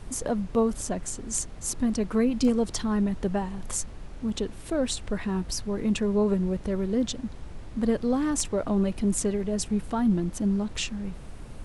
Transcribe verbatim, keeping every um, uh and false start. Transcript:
of both sexes spent a great deal of time at the baths, which at first perhaps were interwoven with their religion, but at last were only considered as refinements in luxury.